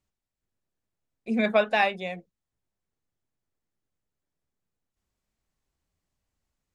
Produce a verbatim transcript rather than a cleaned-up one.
Y me falta alguien.